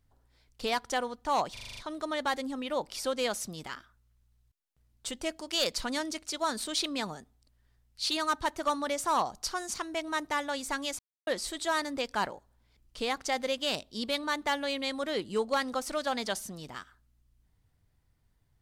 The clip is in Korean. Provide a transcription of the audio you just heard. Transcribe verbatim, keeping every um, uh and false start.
계약자로부터 현금을 받은 혐의로 기소되었습니다. 주택국의 전현직 직원 수십 명은 시형 아파트 건물에서 천삼백만 달러 이상의 세금을 수주하는 대가로 계약자들에게 이백만 달러의 뇌물을 요구한 것으로 전해졌습니다.